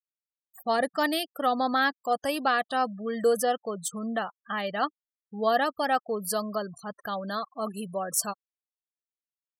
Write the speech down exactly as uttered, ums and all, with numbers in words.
फर्कने क्रममा कतैबाट बुल्डोजरको झुन्ड आएर वरपरको जङ्गल भत्काउन अघि बढ्छ।